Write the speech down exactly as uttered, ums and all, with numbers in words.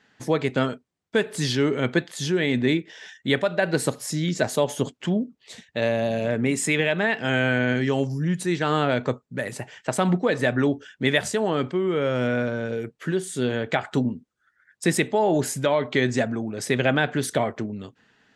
fois, qui est un petit jeu, un petit jeu indé. Il n'y a pas de date de sortie, ça sort sur tout. Euh, mais c'est vraiment, euh, ils ont voulu, tu sais, genre, ben, ça, ça ressemble beaucoup à Diablo, mais version un peu euh, plus euh, cartoon. Tu sais, c'est pas aussi dark que Diablo, là. C'est vraiment plus cartoon, là.